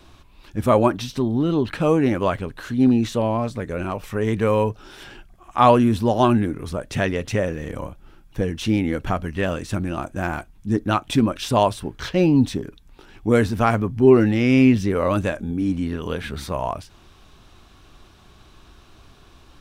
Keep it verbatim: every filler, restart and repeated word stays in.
If I want just a little coating of like a creamy sauce, like an Alfredo, I'll use long noodles like tagliatelle or fettuccine or pappardelle, something like that, that not too much sauce will cling to. Whereas if I have a bolognese or I want that meaty, delicious sauce,